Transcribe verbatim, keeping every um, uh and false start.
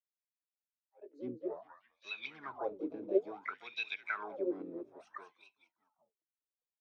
Per exemple, la mínima quantitat de llum que pot detectar l'ull humà en la foscor.